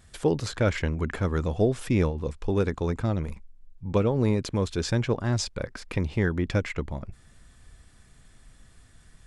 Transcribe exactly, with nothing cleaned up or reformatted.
Full discussion would cover the whole field of political economy, but only its most essential aspects can here be touched upon.